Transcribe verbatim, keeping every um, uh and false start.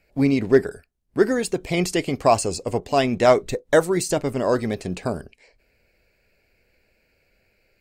We need rigor. Rigor is the painstaking process of applying doubt to every step of an argument in turn.